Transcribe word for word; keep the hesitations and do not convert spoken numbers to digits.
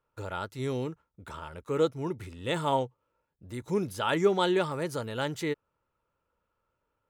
घरांत येवन घाण करत म्हूण भिल्लें हांव, देखून जाळयो मारल्यो हांवें जनेलांचेर.